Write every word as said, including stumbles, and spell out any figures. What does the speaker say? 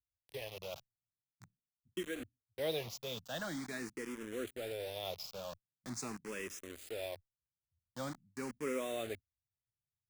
Canada. Even northern states. I know you guys get even worse weather than us, so in some places. So don't don't put it all on the